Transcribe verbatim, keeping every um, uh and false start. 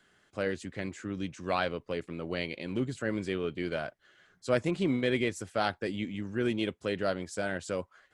players who can truly drive a play from the wing, and Lucas Raymond's able to do that. So I think he mitigates the fact that you you really need a play driving center. So